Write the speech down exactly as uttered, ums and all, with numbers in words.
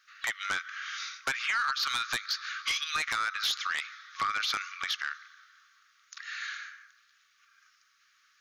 people met. But here are some of the things. Holy God is three. Father, Son, Holy Spirit.